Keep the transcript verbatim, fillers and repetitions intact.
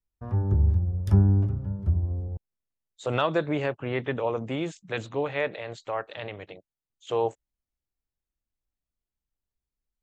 So now that we have created all of these, let's go ahead and start animating. So